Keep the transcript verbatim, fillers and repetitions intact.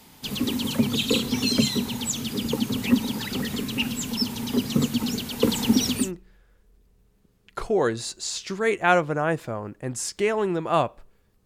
Cores straight out of an iPhone and scaling them up